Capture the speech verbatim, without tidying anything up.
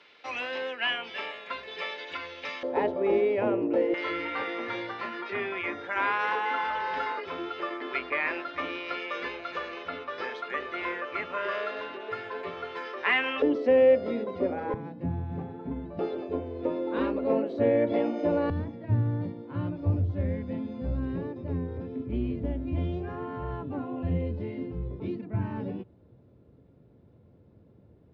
All around us, as we humbly to you cry, we can feel the strength you give us, and we'll serve you till I die. I'm gonna serve him till I die. I'm gonna serve him till I die. He's the King of all ages. He's the bride and